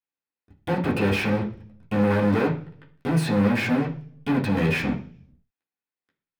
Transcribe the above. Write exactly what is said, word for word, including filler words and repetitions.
Implication, innuendo, insinuation, intonation.